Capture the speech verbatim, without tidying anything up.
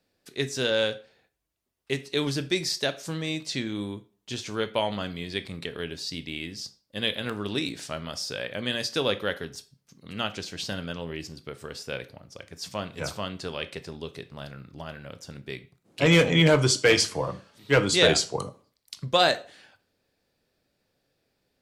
It's a it it was a big step for me to just rip all my music and get rid of C Ds, and a, and a relief, I must say. I mean, I still like records, not just for sentimental reasons, but for aesthetic ones. Like it's fun. It's yeah. fun to like get to look at liner liner notes in a big. And you and you have the space for them. You have the space yeah. for them. But